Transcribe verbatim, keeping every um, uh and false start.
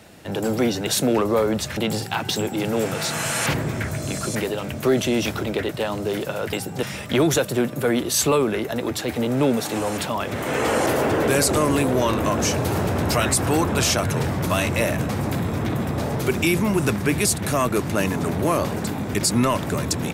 And the reason it's smaller roads, it is absolutely enormous. You couldn't get it under bridges, you couldn't get it down the, uh, these, the... You also have to do it very slowly, and it would take an enormously long time. There's only one option: transport the shuttle by air. But even with the biggest cargo plane in the world, it's not going to be